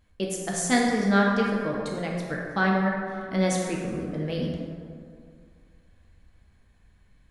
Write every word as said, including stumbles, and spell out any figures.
Its ascent is not difficult to an expert climber and has frequently been made.